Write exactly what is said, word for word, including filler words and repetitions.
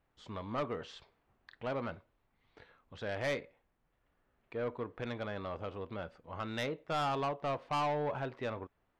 svona muggers, glæpamenn og segja hei, gefa okkur pinningana inn og það svo út með og hann neita að láta fá held ég hann okkur